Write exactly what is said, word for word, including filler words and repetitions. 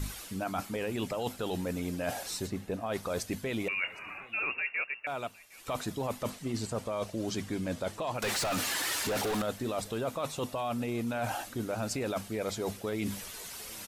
nämä meidän iltaottelumme, niin se sitten aikaisti peliä. Täällä kaksituhattaviisisataakuusikymmentäkahdeksan, ja kun tilastoja katsotaan, niin kyllähän siellä vierasjoukkueen